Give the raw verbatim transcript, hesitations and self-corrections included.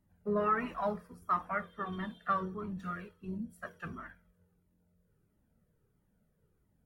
Laurie also suffered from an elbow injury in September.